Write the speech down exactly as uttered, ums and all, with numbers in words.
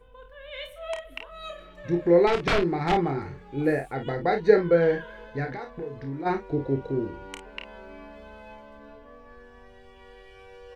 Dukplɔla John Mahama le agbagba dzem be yagakplɔ du la kokoko.